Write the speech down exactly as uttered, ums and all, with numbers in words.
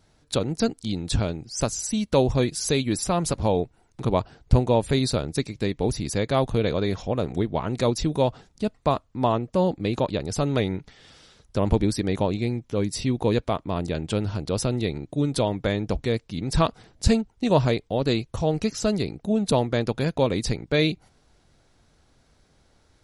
準則延長實施到去四月三十號。佢話通過非常積極地保持社交距離，我哋可能會挽救超過一百萬多美國人嘅生命。特朗普表示，美國已經對超過一百萬人進行咗新型冠狀病毒嘅檢測，稱呢個係我哋抗擊新型冠狀病毒嘅一個里程碑。